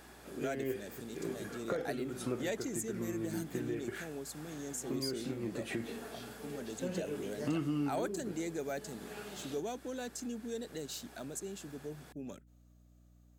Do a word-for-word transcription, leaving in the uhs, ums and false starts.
da fina-finai ta Najeriya Ali ya ce zai mayar da hankali ne kan wasu manyan sauye-sauye da kuma da zai jagoranta. A watan da ya gabata ne shugaba Bola Tinubu ya naɗa shi a matsayin shugaban hukumar.